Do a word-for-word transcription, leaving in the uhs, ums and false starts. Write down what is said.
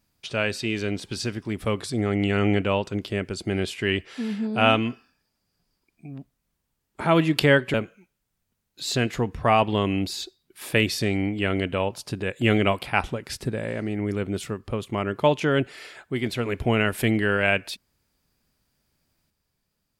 Diocese and specifically focusing on young adult and campus ministry. Mm-hmm. Um, how would you characterize central problems facing young adults today, young adult Catholics today? I mean, we live in this sort of postmodern culture, and we can certainly point our finger at